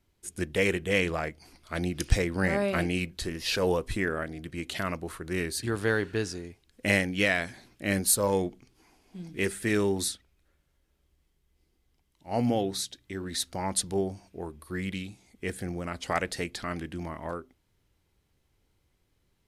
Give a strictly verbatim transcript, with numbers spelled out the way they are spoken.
It's the day-to-day, like, I need to pay rent. Right. I need to show up here. I need to be accountable for this. You're very busy. And, yeah. And so mm. it feels almost irresponsible or greedy if and when I try to take time to do my art.